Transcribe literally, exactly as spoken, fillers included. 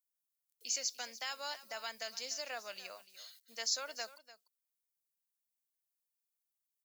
i s'espantava davant del gest de rebel·lió, de sort de